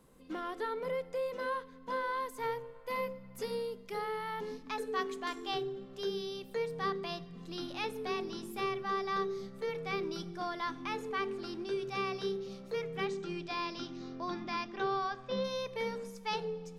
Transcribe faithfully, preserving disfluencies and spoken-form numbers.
Madame Rüttima, was hätten Sie gern? Ein Pack Spaghetti fürs Papettli, ein Bärli Servala für den Nicola, ein Päckli Nüdeli für Prestüdeli und eine grosse Büchse Fett.